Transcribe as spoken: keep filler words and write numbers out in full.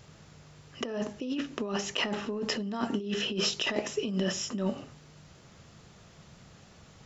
The thief was careful to not leave his tracks in the snow.